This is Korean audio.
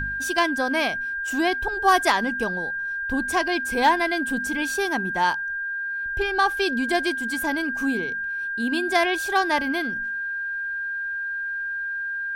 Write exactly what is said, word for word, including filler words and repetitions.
시간 전에 주에 통보하지 않을 경우 도착을 제한하는 조치를 시행합니다. 필 머피 뉴저지 주지사는 구 일 이민자를 실어 나르는